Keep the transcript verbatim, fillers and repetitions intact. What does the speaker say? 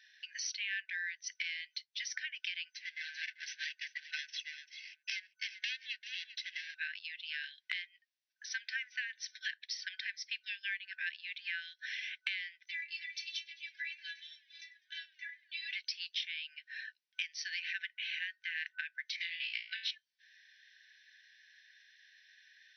the standards and just kind of getting to know the classroom. And, and then you came to know about U D L. And sometimes that's flipped. Sometimes people are learning about U D L and they're either teaching a new grade level, um, they're new to teaching, and so they haven't had that opportunity.